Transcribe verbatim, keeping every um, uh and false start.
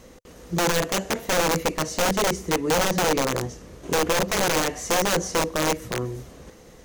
Llibertat per fer modificacions i distribuir les millores, inclou també l'accés al seu codi font.